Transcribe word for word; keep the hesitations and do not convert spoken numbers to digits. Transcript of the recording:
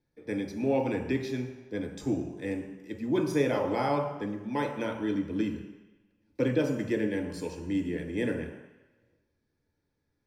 then it's more of an addiction than a tool. And if you wouldn't say it out loud, then you might not really believe it. But it doesn't begin and end with social media and the internet.